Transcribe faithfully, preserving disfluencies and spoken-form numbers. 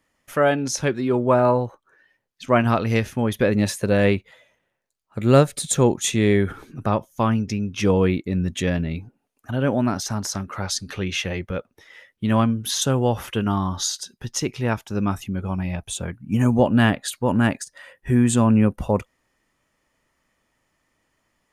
friends. Hope that you're well. It's Ryan Hartley here from Always Better Than Yesterday. I'd love to talk to you about finding joy in the journey. And I don't want that sound to sound crass and cliche, but, you know, I'm so often asked, particularly after the Matthew McConaughey episode, you know, what next? What next? Who's on your podcast?